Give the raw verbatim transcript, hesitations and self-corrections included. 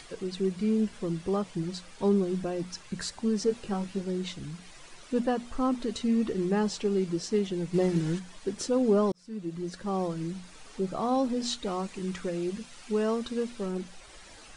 that was redeemed from bluffness only by its exquisite calculation. With that promptitude and masterly decision of manner that so well suited his calling, with all his stock in trade well to the front,